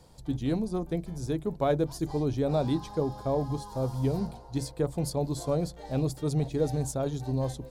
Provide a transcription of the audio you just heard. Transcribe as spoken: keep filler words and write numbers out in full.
Despedimos, eu tenho que dizer que o pai da psicologia analítica, o Carl Gustav Jung, disse que a função dos sonhos é nos transmitir as mensagens do nosso